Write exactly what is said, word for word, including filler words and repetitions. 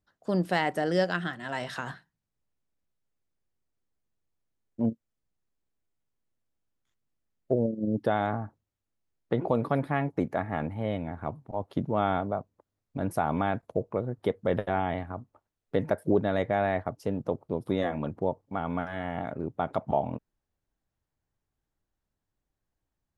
คุณแฟร์จะเลือกอาหารอะไรคะอืมคงจะเป็นคนค่อนข้างติดอาหารแห้งอะครับเพราะคิดว่าแบบมันสามารถพกแล้วก็เก็บไปได้ครับเป็นตระกูลอะไรก็ได้ครับเช่นตกตัวตัวอย่างเหมือนพวกมาม่าหรือปลากระป๋อง